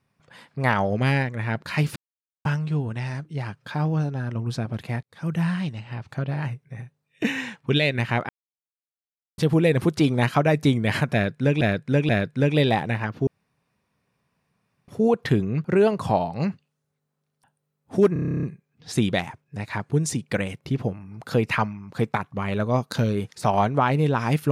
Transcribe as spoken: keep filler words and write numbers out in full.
เหงามากนะครับใครฟังอยู่นะครับอยากเข้าโฆษณาลงทุนศาสตร์พอดแคสต์เข้าได้นะครับเข้าได้นะพูดเล่นนะครับไม่ใช่พูดเล่นนะพูดจริงนะเข้าได้จริงนะแต่เลิกแหละเลิกแหละเลิกเล่นแหละนะครับพูดพูดถึงเรื่องของหุ้นสี่แบบนะครับหุ้นสี่เกรดที่ผมเคยทำเคยตัดไว้แล้วก็เคยสอนไว้ในไลฟ์